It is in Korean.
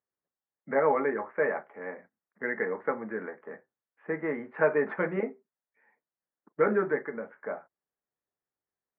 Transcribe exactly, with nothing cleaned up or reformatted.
내가 원래 역사에 약해. 그러니까 역사 문제를 낼게. 세계 이 차 대전이 몇 년도에 끝났을까?